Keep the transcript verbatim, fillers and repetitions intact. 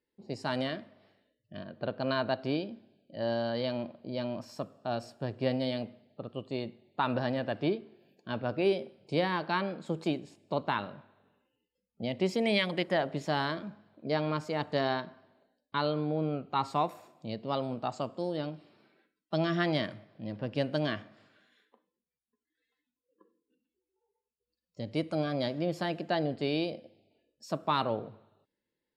sisanya nah, terkena tadi eh, yang yang se, eh, sebagiannya yang tercuci tambahannya tadi, nah, bagi dia akan suci total. Ya, di sini yang tidak bisa, yang masih ada al-muntasof, yaitu al-muntasof itu yang tengahannya, ya, bagian tengah. Jadi tengahnya ini misalnya kita nyuci separuh.